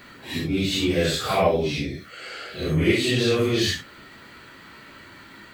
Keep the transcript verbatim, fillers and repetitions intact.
to which he has called you. The riches of his